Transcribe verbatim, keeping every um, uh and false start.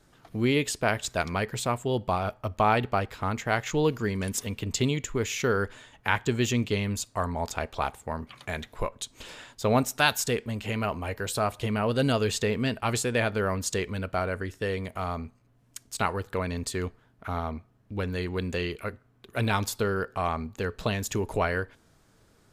We expect that Microsoft will ab- abide by contractual agreements and continue to assure Activision games are multi-platform, end quote. So once that statement came out, Microsoft came out with another statement. Obviously, they had their own statement about everything. Um, it's not worth going into um, when they when they uh, announced their um, their plans to acquire